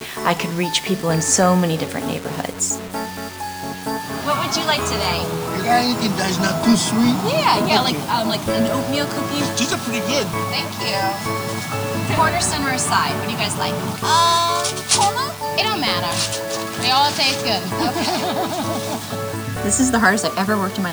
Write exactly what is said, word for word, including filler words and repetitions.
I could reach people in so many different neighborhoods. What would you like today? You got anything that's not too sweet? Yeah, yeah, like um, like an oatmeal cookie. These are pretty good. Thank you. Corner, center, or side? What do you guys like? Um, corner? It don't matter. They all taste good. Okay. This is the hardest I've ever worked in my life.